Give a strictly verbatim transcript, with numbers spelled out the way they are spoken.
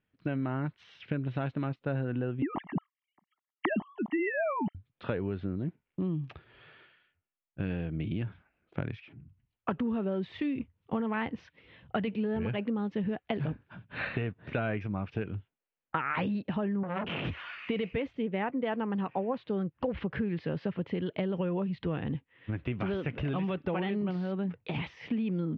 marts, femte og sekstende marts, der havde lavet vi tre uger siden, ikke? Mm. Øh, mere, faktisk. Og du har været syg undervejs, og det glæder jeg mig ja. rigtig meget til at høre alt om. Det, der er ikke så meget at fortælle. Ej, hold nu op. Det er det bedste i verden, det er, når man har overstået en god forkølelse, og så fortælle alle røverhistorierne. Men det var ved, så kedeligt. Om hvor dårligt man havde det. Ja, slimet